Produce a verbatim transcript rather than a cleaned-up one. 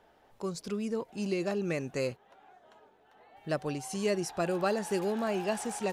construido ilegalmente. La policía disparó balas de goma y gases lacrimógenos